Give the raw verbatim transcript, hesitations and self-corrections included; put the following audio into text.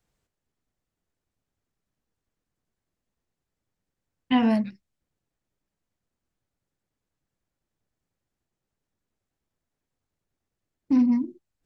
Evet. Hı hı.